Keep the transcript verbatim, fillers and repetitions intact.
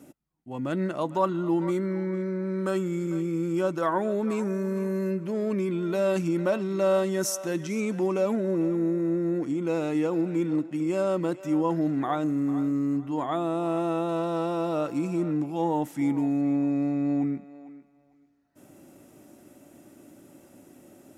ومن أضل ممن يدعو من دون الله من لا يستجيب له إلى يوم القيامة وهم عن دعائهم غافلون.